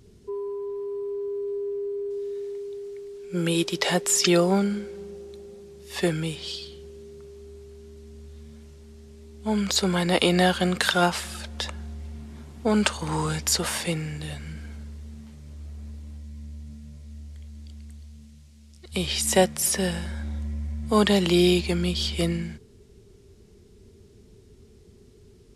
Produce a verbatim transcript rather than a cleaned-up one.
Meditation für mich, um zu meiner inneren Kraft und Ruhe zu finden. Ich setze oder lege mich hin